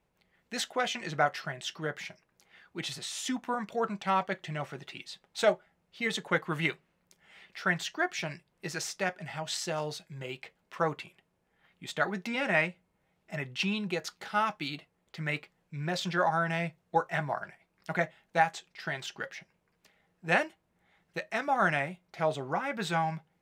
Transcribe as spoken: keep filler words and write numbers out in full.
This question is about transcription, which is a super important topic to know for the T's. So here's a quick review. Transcription is a step in how cells make protein. You start with D N A, and a gene gets copied to make messenger R N A or mRNA. Okay, that's transcription. Then the mRNA tells a ribosome